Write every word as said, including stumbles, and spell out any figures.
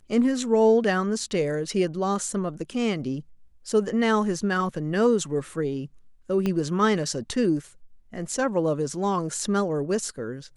In his roll down the stairs he had lost some of the candy, so that now his mouth and nose were free, though he was minus a tooth and several of his long smeller whiskers.